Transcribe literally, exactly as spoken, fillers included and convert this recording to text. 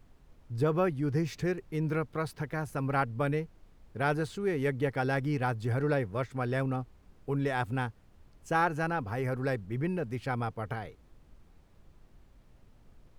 जब युधिष्ठिर इन्द्रप्रस्थका सम्राट बने, राजसूय यज्ञका लागि राज्यहरूलाई वशमा ल्याउन उनले आफ्ना चारजना भाइहरूलाई विभिन्न दिशामा पठाए।